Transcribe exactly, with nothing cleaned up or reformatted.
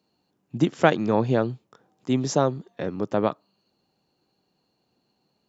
Deep Fried Ngoh Hiang Dim Sum and Murtabak